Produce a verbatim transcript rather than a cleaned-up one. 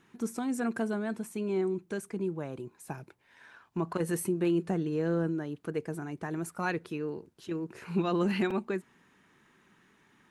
Dos sonhos era um casamento assim, é um Tuscany wedding, sabe? Uma coisa assim bem italiana e poder casar na Itália, mas claro que o, que o, que o valor é uma coisa